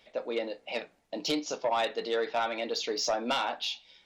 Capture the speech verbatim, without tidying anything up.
that we have intensified the dairy farming industry so much